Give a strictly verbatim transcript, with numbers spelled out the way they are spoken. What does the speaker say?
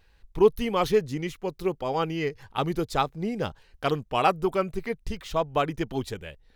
প্রতি মাসে জিনিসপত্র পাওয়া নিয়ে আমি তো চাপ নিই না, কারণ পাড়ার দোকান থেকে ঠিক সব বাড়িতে পৌঁছে দেয়।